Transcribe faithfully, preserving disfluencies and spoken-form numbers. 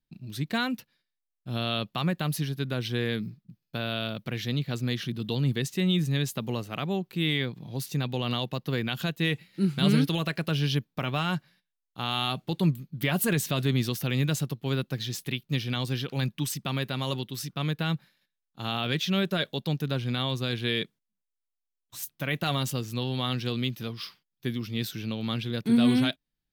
muzikant. Uh, pamätám si, že teda, že pre ženicha sme išli do Dolných Vesteníc, nevesta bola z Hrabovky, hostina bola na Opatovej na chate. Mm-hmm. Naozaj, že to bola taká tá, že, že prvá. A potom viaceré svadby mi zostali. Nedá sa to povedať tak, že striktne, že naozaj, že len tu si pamätám, alebo tu si pamätám. A väčšinou je to aj o tom teda, že naozaj, že stretávam sa s novomanželmi, teda už, tedy už nie sú, že novomanželia, teda mm-hmm. už aj